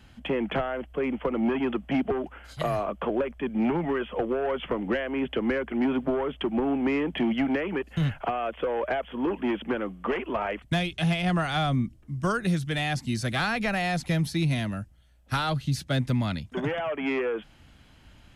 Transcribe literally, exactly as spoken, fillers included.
ten times, played in front of millions of people, uh, collected numerous awards from Grammys to American Music Awards to Moon Men to you name it. Hmm. Uh, so absolutely, it's been a great life. Now, Hammer, um, Bert has been asking, he's like, I got to ask M C Hammer how he spent the money. The reality is,